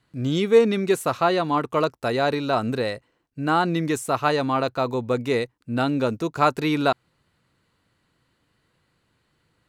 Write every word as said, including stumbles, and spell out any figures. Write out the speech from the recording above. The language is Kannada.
ನೀವೇ ನಿಮ್ಗೆ ಸಹಾಯ ಮಾಡ್ಕೊಳಕ್ ತಯಾರಿಲ್ಲ ಅಂದ್ರೆ ನಾನ್ ನಿಮ್ಗೆ ಸಹಾಯ ಮಾಡಕ್ಕಾಗೋ ಬಗ್ಗೆ ನಂಗಂತೂ ಖಾತ್ರಿ ಇಲ್ಲ.